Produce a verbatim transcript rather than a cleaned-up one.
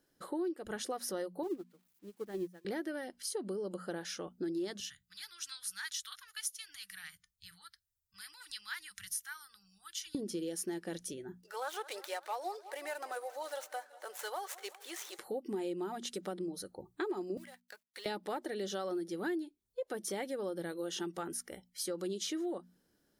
Тихонько прошла в свою комнату, никуда не заглядывая, все было бы хорошо, но нет же. Мне нужно узнать, что там в гостиной играет. И вот моему вниманию предстала ну очень интересная картина. Голожопенький Аполлон, примерно моего возраста, танцевал стриптиз хип-хоп моей мамочки под музыку, а мамуля, как Клеопатра, лежала на диване и подтягивала дорогое шампанское. Все бы ничего.